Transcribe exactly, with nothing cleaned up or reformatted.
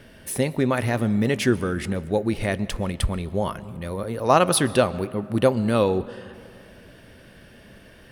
think we might have a miniature version of what we had in twenty twenty-one. You know, a lot of us are dumb. We, we don't know